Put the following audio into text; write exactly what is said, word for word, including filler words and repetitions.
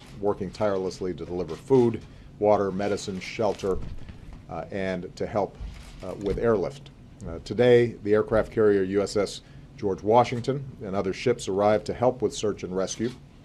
working tirelessly to deliver food, water, medicine, shelter, uh, and to help uh, with airlift. Uh, today, the aircraft carrier U S S George Washington and other ships arrived to help with search and rescue.